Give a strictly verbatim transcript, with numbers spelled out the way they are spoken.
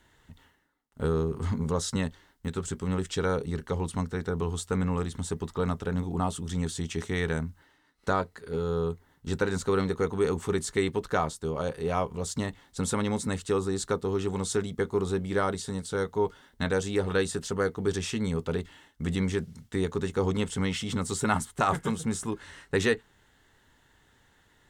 Vlastně mě to připomněli včera Jirka Holcman, který tady byl hostem minule, když jsme se potkali na tréninku u nás u Hříněvsi, Čechy jedem, tak, že tady dneska budeme jako jakoby euforický podcast, jo, a já vlastně jsem se ani moc nechtěl z hlediska toho, že ono se líp jako rozebírá, když se něco jako nedaří a hledají se třeba jakoby řešení, jo, tady vidím, že ty jako teďka hodně přemýšlíš, na co se nás ptá v tom smyslu, takže